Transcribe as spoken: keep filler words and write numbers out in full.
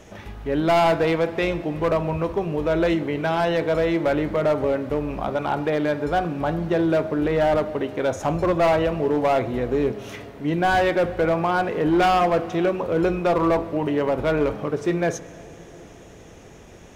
எல்லா தெய்வத்தையும் கும்பிட முன்னுக்கும் முதலை விநாயகரை வழிபட வேண்டும். அதன் அண்டையிலிருந்து தான் மஞ்சள்ல பிள்ளையார பிடிக்கிற சம்பிரதாயம் உருவாகியது. விநாயக பெருமான் எல்லாவற்றிலும் எழுந்தருளக்கூடியவர்கள். ஒரு சின்ன